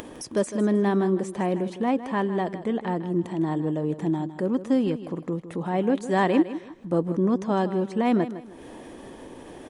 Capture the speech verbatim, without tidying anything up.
በእስልምና መንግስት ኃይሎች ላይ ታላቅ ድል አግኝተናል ብለው የተናገሩት የኩርዶቹ ኃይሎች ዛሬም በቡድኑ ተዋጊዎች ላይ